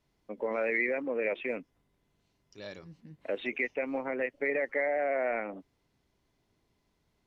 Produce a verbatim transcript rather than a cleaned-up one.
con la debida moderación. Claro. Uh-huh. Así que estamos a la espera acá